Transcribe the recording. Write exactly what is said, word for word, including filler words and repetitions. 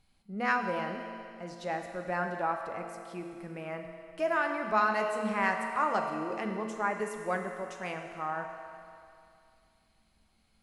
Now then, as Jasper bounded off to execute the command, get on your bonnets and hats, all of you, and we'll try this wonderful tram car.